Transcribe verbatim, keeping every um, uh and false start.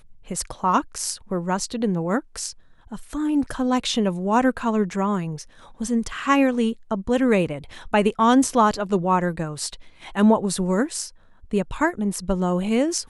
His clocks were rusted in the works. A fine collection of watercolor drawings was entirely obliterated by the onslaught of the water ghost, and what was worse, the apartments below his